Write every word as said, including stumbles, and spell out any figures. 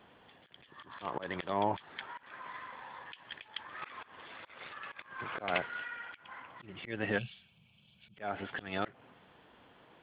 Not lighting at all. We've got, you can hear the hiss. Gas is coming out.